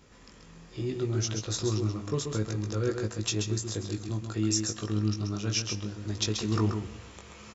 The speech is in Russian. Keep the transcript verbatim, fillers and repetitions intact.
Я не думаю, что это сложный вопрос, поэтому давай-ка отвечай быстро, где кнопка есть, которую нужно нажать, чтобы начать игру.